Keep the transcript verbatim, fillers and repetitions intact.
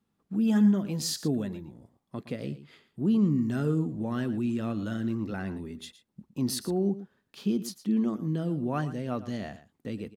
We are not in school anymore, okay? We know why we are learning language. In school, kids do not know why they are there. They get